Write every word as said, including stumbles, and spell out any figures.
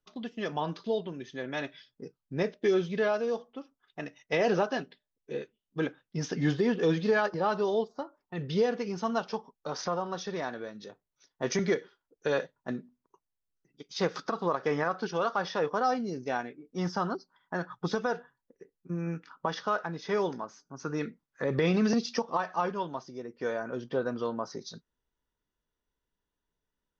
mantıklı düşünüyorum, mantıklı olduğunu düşünüyorum. Yani e, net bir özgür irade yoktur. Yani eğer zaten e, böyle insan- yüzde yüz özgür ira- irade olsa yani bir yerde insanlar çok e, sıradanlaşır yani bence. Yani çünkü e, hani şey fıtrat olarak yani yaratılış olarak aşağı yukarı aynıyız yani insanız. Yani bu sefer m, başka hani şey olmaz. Nasıl diyeyim? E, beynimizin içi çok a- aynı olması gerekiyor yani özgür irademiz olması için.